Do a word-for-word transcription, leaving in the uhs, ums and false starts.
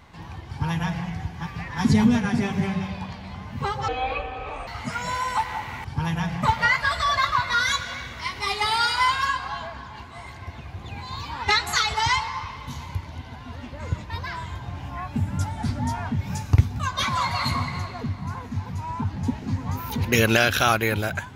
อะไรนะอาเชียร์เพื่อนอาเชียร์เพื่อนอะไรนะโฟกัสสู้ๆนะโฟกัสแอบใหญ่เยอะดังใส่เลยเดินแล้วข้าวเดินแล้ว